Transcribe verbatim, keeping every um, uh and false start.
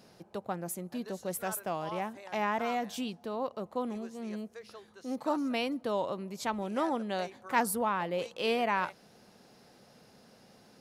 quando ha sentito questa storia e ha reagito con un, un, un commento, diciamo, non casuale, era